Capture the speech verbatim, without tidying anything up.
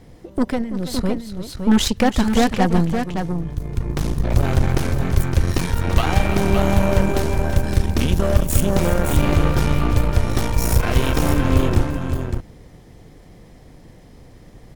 Aucun souhait, musika tarteak lagun.